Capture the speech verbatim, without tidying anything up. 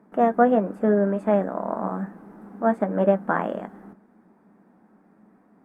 แกก็เห็นชื่อไม่ใช่หรอว่าฉันไม่ได้ไปอ่ะ